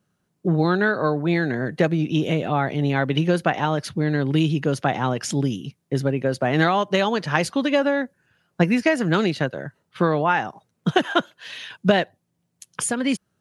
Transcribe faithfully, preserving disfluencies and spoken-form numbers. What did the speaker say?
Werner or Weirner, W E A R N E R, but he goes by Alex Weirner Lee. He goes by Alex Lee is what he goes by. And they're all, they all went to high school together. Like these guys have known each other for a while, but some of these